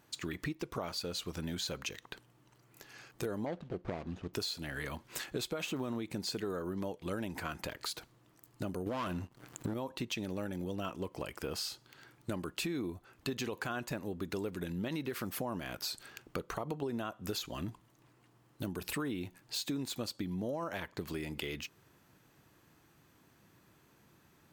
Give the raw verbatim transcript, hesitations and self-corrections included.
to repeat the process with a new subject. There are multiple problems with this scenario, especially when we consider a remote learning context. Number one, remote teaching and learning will not look like this. Number two, digital content will be delivered in many different formats, but probably not this one. Number three, students must be more actively engaged.